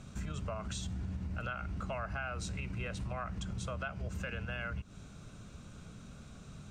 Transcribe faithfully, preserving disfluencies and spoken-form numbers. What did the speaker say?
fuse box, and that car has A B S marked, so that will fit in there.